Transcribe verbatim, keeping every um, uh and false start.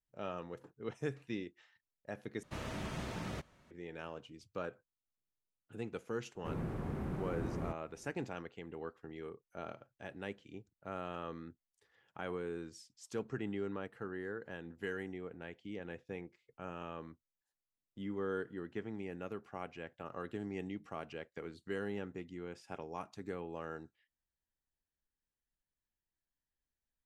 um, with with the efficacy of the analogies. But I think the first one was uh, the second time I came to work from you uh, at Nike. Um, I was still pretty new in my career and very new at Nike, and I think um, you were you were giving me another project on, or giving me a new project that was very ambiguous, had a lot to go learn.